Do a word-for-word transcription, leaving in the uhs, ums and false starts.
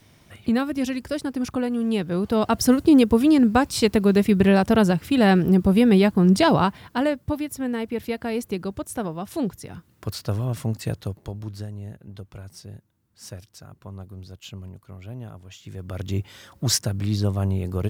I nawet jeżeli ktoś na tym szkoleniu nie był, to absolutnie nie powinien bać się tego defibrylatora. Za chwilę powiemy, jak on działa, ale powiedzmy najpierw, jaka jest jego podstawowa funkcja. Podstawowa funkcja to pobudzenie do pracy serca po nagłym zatrzymaniu krążenia, a właściwie bardziej ustabilizowanie jego